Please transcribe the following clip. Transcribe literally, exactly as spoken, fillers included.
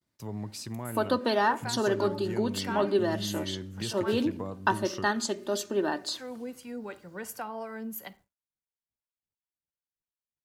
Pot operar sobre continguts molt diversos, sovint afectant sectors privats.